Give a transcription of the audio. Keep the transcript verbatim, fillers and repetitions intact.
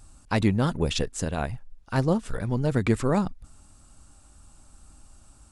"I do not wish it," said I. "I love her and will never give her up."